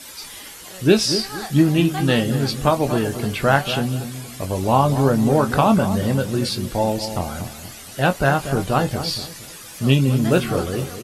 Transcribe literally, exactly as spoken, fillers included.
This unique name is probably a contraction of a longer and more common name, at least in Paul's time, Epaphroditus, meaning literally